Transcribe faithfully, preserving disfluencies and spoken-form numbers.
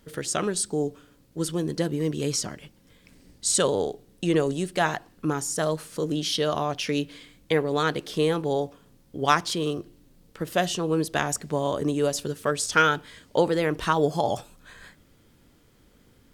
for summer school was when the W N B A started. So, you know, you've got myself, Felicia Autry, and Rolanda Campbell watching professional women's basketball in the U S for the first time over there in Powell Hall.